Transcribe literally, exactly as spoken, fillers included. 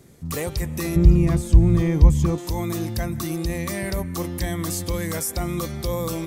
Creo que tenías un negocio con el cantinero, porque me estoy gastando todo.